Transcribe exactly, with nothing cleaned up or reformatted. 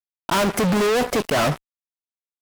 antibiotika